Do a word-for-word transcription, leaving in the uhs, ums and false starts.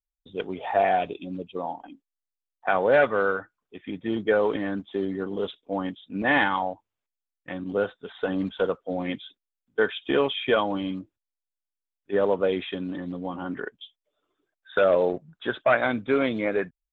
that we had in the drawing. However, if you do go into your list points now and list the same set of points, they're still showing the elevation in the one hundreds. So just by undoing it, it